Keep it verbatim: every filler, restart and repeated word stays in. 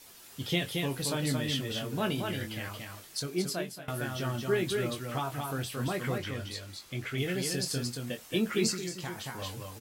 You can't, can't focus, focus on your mission without, without money in your account. account. So Insight so founder John, John Briggs wrote Profit First for Microgyms and created a system that increases your cash flow